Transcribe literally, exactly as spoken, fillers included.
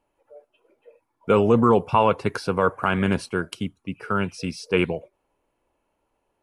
The liberal politics of our Prime Minister keep the currency stable.